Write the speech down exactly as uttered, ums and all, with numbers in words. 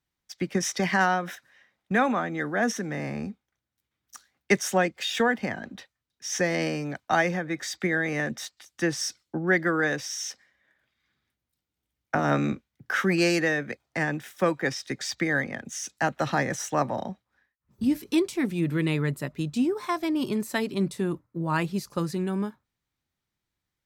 It's because to have Noma on your resume, it's like shorthand saying, I have experienced this rigorous, um, creative, and focused experience at the highest level. You've interviewed Rene Redzepi. Do you have any insight into why he's closing Noma?